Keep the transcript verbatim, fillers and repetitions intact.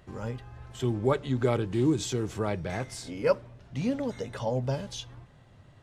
Right. So what you gotta do is serve fried bats? Yep. Do you know what they call bats?